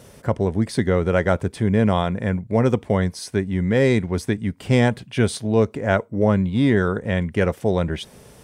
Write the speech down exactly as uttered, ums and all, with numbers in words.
a couple of weeks ago that I got to tune in on. And one of the points that you made was that you can't just look at one year and get a full understanding.